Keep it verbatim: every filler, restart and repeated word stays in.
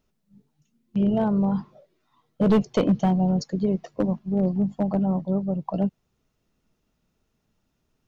Iyi nama yari ifite insanganyamatsiko igira iti “Kubaka urwego rw'imfungwa n'abagororwa rukora